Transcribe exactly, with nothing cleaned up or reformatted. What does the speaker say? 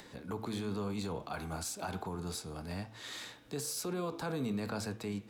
ろくじゅうど以上あります、アルコール度数はね。でそれを樽に寝かせていっ